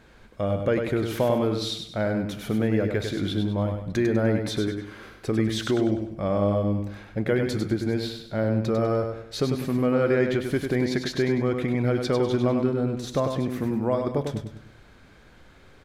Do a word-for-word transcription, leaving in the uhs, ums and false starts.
uh, bakers, farmers, and for me, I guess it was in my D N A to to leave school um, and go into the business, and uh, some from an early age of fifteen, sixteen, working in hotels in London and starting from right at the bottom.